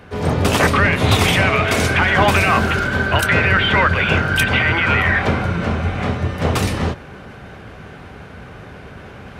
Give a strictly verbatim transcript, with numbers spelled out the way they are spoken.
Chris, Sheva, how you holding up? I'll be there shortly. Just hang in there.